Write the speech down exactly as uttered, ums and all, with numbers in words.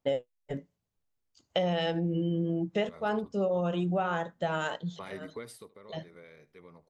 Ehm, per Certo. quanto riguarda il, Ma e di questo però la- deve- devono